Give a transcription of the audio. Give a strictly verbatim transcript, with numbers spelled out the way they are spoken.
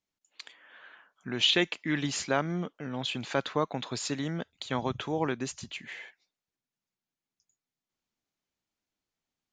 Le cheikh-ul-Islam lance une fatwa contre Sélim qui en retour le destitue.